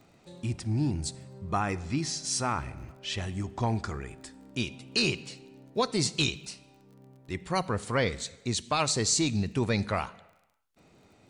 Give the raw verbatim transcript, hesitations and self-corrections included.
It means, by this sign shall you conquer it. It, it? What is it? The proper phrase is parce signe tu vaincras.